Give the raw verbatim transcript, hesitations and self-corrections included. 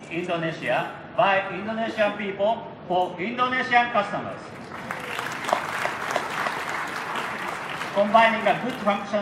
Indonesia by Indonesian people for Indonesian customers. Combining a good function